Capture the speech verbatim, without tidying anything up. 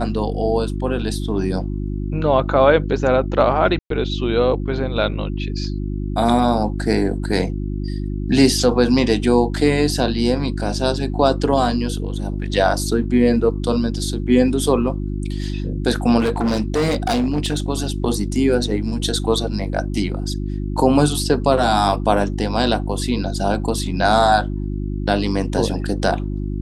o es por el estudio? No, acabo de empezar a trabajar, y, pero estudio pues en las noches. Ah, ok, ok. Listo, pues mire, yo que salí de mi casa hace cuatro años, o sea, pues ya estoy viviendo, actualmente estoy viviendo solo, pues como le comenté, hay muchas cosas positivas y hay muchas cosas negativas. ¿Cómo es usted para, para el tema de la cocina? ¿Sabe cocinar? ¿La alimentación Pues, qué tal?